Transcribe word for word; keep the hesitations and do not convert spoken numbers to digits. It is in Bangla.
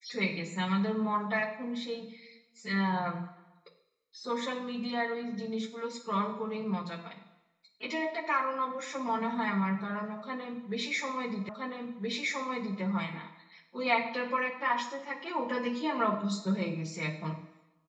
হয়ে গেছে, আমাদের মনটা এখন সেই সোশ্যাল মিডিয়ার ওই জিনিসগুলো স্ক্রল করেই মজা পায়। এটার একটা কারণ অবশ্য মনে হয় আমার, কারণ ওখানে বেশি সময় দিতে ওখানে বেশি সময় দিতে হয় না, ওই একটার পর একটা আসতে থাকে, ওটা দেখি আমরা অভ্যস্ত হয়ে গেছি এখন।